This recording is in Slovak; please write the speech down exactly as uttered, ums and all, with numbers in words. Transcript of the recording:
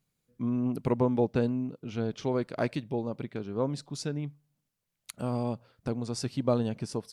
mm, problém bol ten, že človek, aj keď bol napríklad že veľmi skúsený, uh, tak mu zase chýbali nejaké soft